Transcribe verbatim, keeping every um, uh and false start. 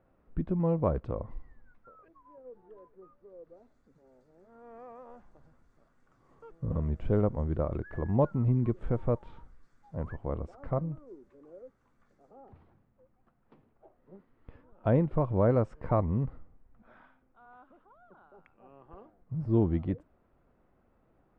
Bitte mal weiter. Ja, Michelle hat mal wieder alle Klamotten hingepfeffert. Einfach weil er es kann. Einfach weil er es kann. So, wie geht's?